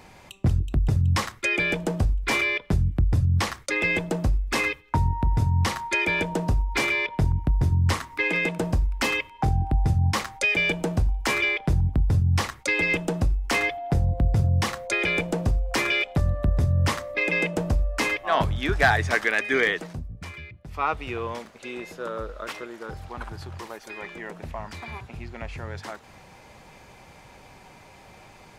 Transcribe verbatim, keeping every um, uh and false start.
No, you guys are gonna do it. Fabio, he's uh, actually the, one of the supervisors right here at the farm, uh-huh. and he's gonna show us how.